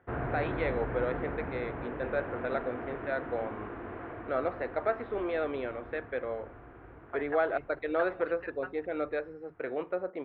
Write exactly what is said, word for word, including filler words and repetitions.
hasta ahí llego, pero hay gente que intenta despertar la conciencia con... No, no sé, capaz es un miedo mío, no sé, pero... Pero igual, hasta que no despertas tu conciencia, no te haces esas preguntas a ti